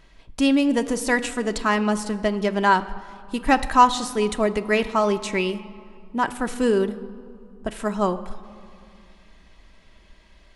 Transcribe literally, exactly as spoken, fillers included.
Deeming that the search for the time must have been given up, he crept cautiously toward the great holly tree, not for food, but for hope.